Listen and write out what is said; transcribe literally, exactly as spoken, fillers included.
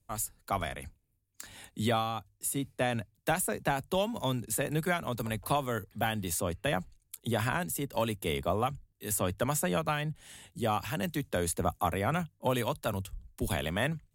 kaveri. Ja sitten tässä tämä Tom on, se nykyään on tämmöinen cover-bändisoittaja. Ja hän sitten oli keikalla soittamassa jotain. Ja hänen tyttöystävä Ariana oli ottanut puhelimen